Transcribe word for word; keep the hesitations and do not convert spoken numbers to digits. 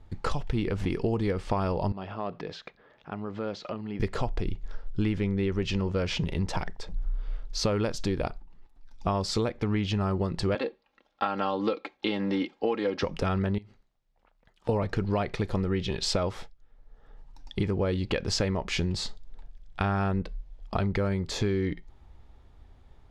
a copy of the audio file on my hard disk and reverse only the copy, leaving the original version intact. So let's do that. I'll select the region I want to edit, and I'll look in the audio drop-down menu, or I could right click on the region itself. Either way you get the same options, and I'm going to